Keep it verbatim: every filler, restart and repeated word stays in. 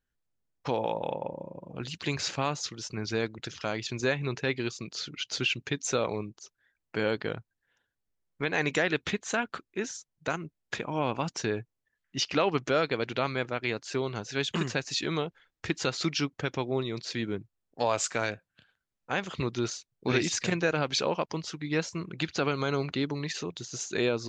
Boah, Lieblingsfastfood ist eine sehr gute Frage. Ich bin sehr hin und her gerissen zw- zwischen Pizza und Burger. Wenn eine geile Pizza k- ist, dann, Pi- oh, warte. Ich glaube Burger, weil du da mehr Variation hast. Ich weiß, Pizza heißt nicht immer Pizza, Sucuk, Pepperoni und Zwiebeln. Oh, ist geil. Einfach nur das. Oder Richtig geil. Iskender habe ich auch ab und zu gegessen. Gibt's aber in meiner Umgebung nicht so. Das ist eher so